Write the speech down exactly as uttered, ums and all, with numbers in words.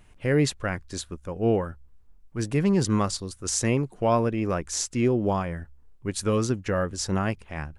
Harry's practice with the oar was giving his muscles the same quality like steel wire which those of Jarvis and Ike had.